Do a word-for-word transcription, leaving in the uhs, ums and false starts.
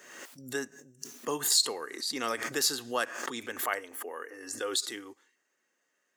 the both stories, you know, like this is what we've been fighting for, is those two